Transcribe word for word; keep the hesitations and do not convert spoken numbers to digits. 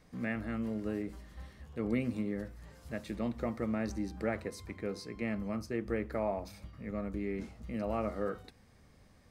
manhandle the, the wing here, that you don't compromise these brackets, because again, once they break off, you're going to be in a lot of hurt.